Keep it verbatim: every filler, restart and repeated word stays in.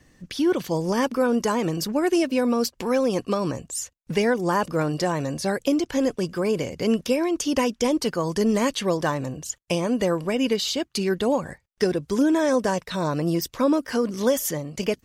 Beautiful lab-grown diamonds worthy of your most brilliant moments. Their lab-grown diamonds are independently graded and guaranteed identical to natural diamonds, and they're ready to ship to your door. Go to Blue Nile dot com and use promo code LISTEN to get